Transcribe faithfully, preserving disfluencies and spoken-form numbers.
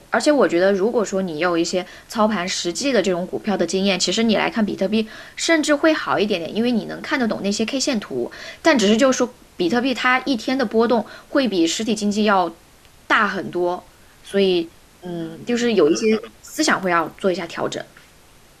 而且我觉得，如果说你有一些操盘实际的这种股票的经验，其实你来看比特币甚至会好一点点，因为你能看得懂那些 K 线图。但只是就是说，比特币它一天的波动会比实体经济要大很多，所以嗯，就是有一些思想会要做一下调整。